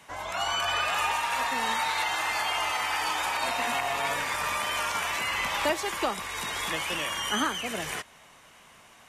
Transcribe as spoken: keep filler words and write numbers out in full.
Okay. Okay. To je všetko. Aha, dobre.